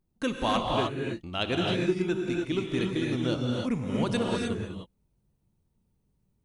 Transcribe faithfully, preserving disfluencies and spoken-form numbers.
പാർക്കുകൾ നഗരജീവിതത്തിന്റെ തിക്കിലും തിരക്കിൽ നിന്ന് ഒരു മോചനം നൽകുന്നു.